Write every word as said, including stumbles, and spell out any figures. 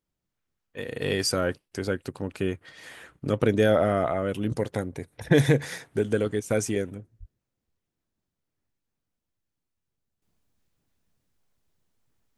Eh, Exacto, exacto, como que uno aprende a, a- a ver lo importante de, de lo que está haciendo.